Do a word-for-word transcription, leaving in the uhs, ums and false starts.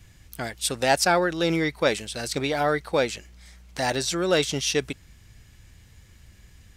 Alright, so that's our linear equation. So that's going to be our equation. That is the relationship between